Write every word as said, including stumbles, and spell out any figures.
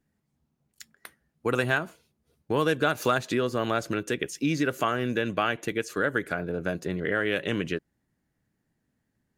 What do they have? Well, they've got flash deals on last-minute tickets. Easy to find and buy tickets for every kind of event in your area. Images.